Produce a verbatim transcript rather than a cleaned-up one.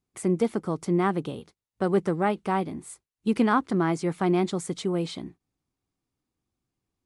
and difficult to navigate, but with the right guidance, you can optimize your financial situation.